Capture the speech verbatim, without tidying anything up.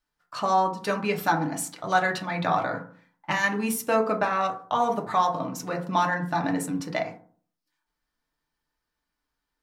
called Don't Be a Feminist, a letter to my daughter. And we spoke about all of the problems with modern feminism today.